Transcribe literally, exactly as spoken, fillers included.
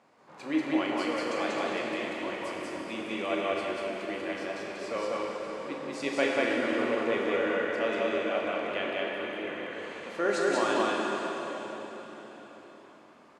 Three points, or twice by eight points, and leave the audience with three messages. So, you see if I can remember what they were, or tell you a little bit about them again, again, here. The first one